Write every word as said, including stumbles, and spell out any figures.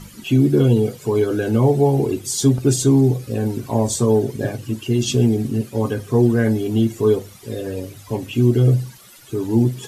computer for your Lenovo, it's SuperZoo, and also the application you need, or the program you need for your uh, computer to root